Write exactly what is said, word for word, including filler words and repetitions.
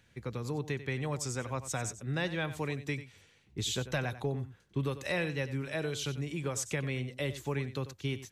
Az o té pé nyolcezer-hatszáznegyven forintig, és a Telekom tudott egyedül erősödni, igaz kemény egy forintot, két